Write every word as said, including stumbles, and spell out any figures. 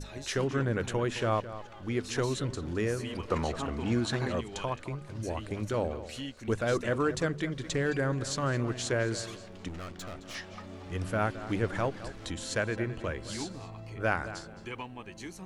Children in a toy shop, we have chosen to live with the most amusing of talking and walking dolls, without ever attempting to tear down the sign which says, "Do not touch." In fact, we have helped to set it in place. That